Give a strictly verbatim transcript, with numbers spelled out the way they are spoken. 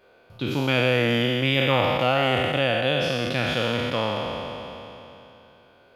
Du får med dig mer data i brädet som du kanske inte har